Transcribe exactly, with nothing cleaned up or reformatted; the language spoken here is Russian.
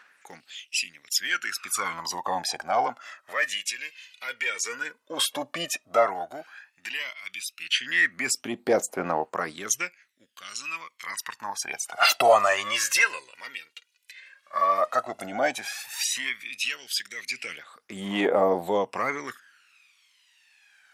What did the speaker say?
синего цвета и специальным звуковым сигналом, водители обязаны уступить дорогу для обеспечения беспрепятственного проезда указанного транспортного средства. Что она и не сделала. Момент. А, как вы понимаете, все, дьявол всегда в деталях. И а, в правилах